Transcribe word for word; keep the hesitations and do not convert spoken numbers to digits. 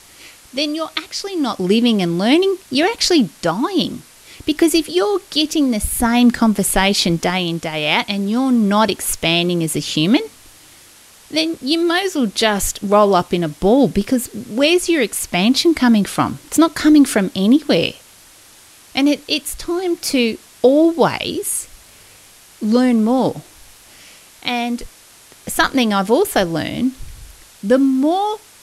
then you're actually not living and learning, you're actually dying. Because if you're getting the same conversation day in, day out, and you're not expanding as a human, then you might as well just roll up in a ball, because where's your expansion coming from? It's not coming from anywhere. And it, it's time to always learn more. And something I've also learned, the more